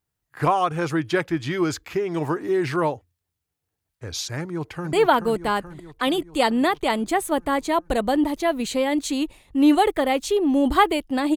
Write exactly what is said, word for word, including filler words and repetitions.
ते वागवतात आणि त्यांना त्यांच्या स्वतःच्या प्रबंधाच्या विषयांची निवड करायची मुभा देत नाही.